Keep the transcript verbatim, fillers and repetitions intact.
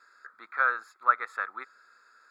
because, like I said, we